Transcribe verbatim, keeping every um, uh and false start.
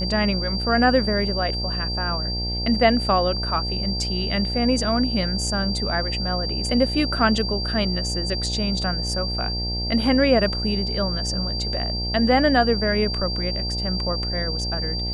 the dining room for another very delightful half hour, and then followed coffee and tea and Fanny's own hymns sung to Irish melodies, and a few conjugal kindnesses exchanged on the sofa, and Henrietta pleaded illness and went to bed, and then another very appropriate extempore prayer was uttered,